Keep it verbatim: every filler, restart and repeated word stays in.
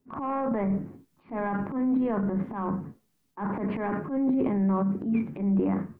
called the Cherrapunji of the South, after Cherrapunji in northeast India.